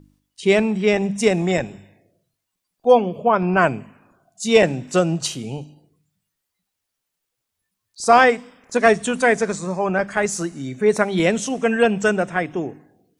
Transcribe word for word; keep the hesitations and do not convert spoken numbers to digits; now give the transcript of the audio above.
天天见面，共患难，见真情。在这个就在这个时候呢，开始以非常严肃跟认真的态度